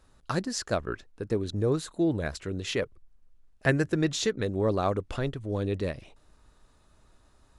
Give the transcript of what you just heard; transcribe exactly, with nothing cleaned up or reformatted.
I discovered that there was no schoolmaster in the ship, and that the midshipmen were allowed a pint of wine a day.